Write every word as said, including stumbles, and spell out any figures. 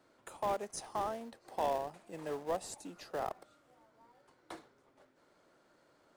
caught its hind paw in the rusty trap.